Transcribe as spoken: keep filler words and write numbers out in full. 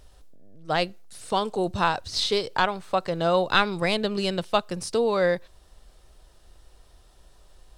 like Funko Pops, shit, I don't fucking know. I'm randomly in the fucking store